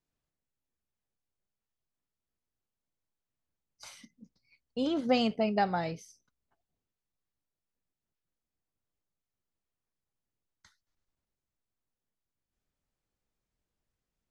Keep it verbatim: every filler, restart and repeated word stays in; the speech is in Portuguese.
E inventa ainda mais.